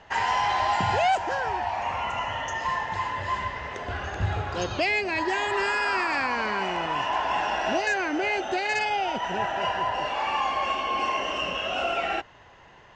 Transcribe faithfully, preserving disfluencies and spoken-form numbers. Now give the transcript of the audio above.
¡Le pega, Yana! ¡Nuevamente!